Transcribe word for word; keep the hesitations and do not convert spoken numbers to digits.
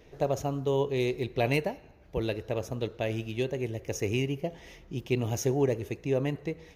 Está pasando eh, el planeta, por la que está pasando el país y Quillota, que es la escasez hídrica, y que nos asegura que efectivamente